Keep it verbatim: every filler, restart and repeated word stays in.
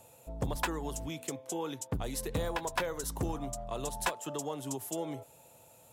But my spirit was weak and poorly. I used to air when my parents called me. I lost touch with the ones who were for me.